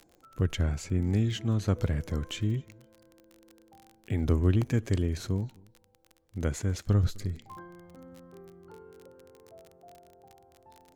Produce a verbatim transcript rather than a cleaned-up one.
Počasi in nežno zaprete oči in dovolite telesu, da se sprosti.